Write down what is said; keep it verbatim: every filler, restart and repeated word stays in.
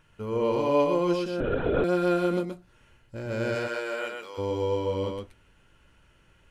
Hashem Elok